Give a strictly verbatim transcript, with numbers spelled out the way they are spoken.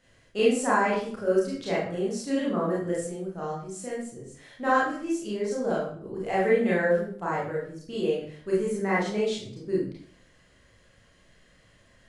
Inside, he closed it gently and stood a moment listening with all his senses, not with his ears alone, but with every nerve and fibre of his being, with his imagination to boot.